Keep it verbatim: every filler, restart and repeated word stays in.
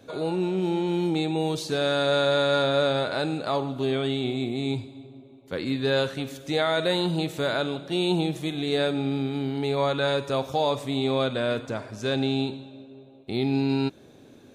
أم موسى أن أرضعيه فإذا خفت عليه فألقيه في اليم ولا تخافي ولا تحزني إن